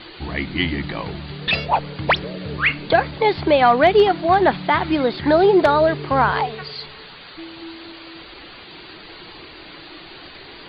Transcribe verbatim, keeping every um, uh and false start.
Right, here you go. Darkness may already have won a fabulous million dollar prize.